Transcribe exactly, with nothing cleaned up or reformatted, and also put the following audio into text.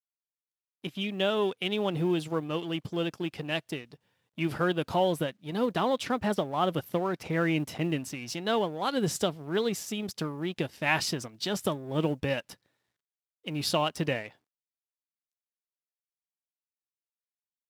if you know anyone who is remotely politically connected, you've heard the calls that, you know, Donald Trump has a lot of authoritarian tendencies. You know, a lot of this stuff really seems to reek of fascism, just a little bit. And you saw it today.